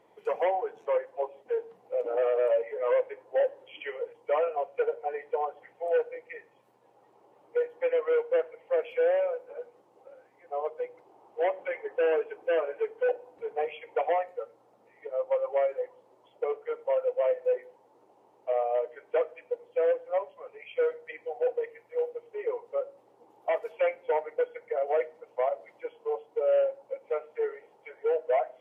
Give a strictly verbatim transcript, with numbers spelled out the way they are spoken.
As a whole, it's very positive. And, uh, you know, I think what Stuart has done, and I've said it many times before, I think it's it's been a real breath of fresh air. And, and uh, you know, I think one thing the guys have done is they've got the nation behind them. You know, by the way they've spoken, by the way they've uh, conducted themselves, and ultimately showing people what they can do on the field. But at the same time, it doesn't get away from the fact we've just lost uh, a test series to the All Blacks,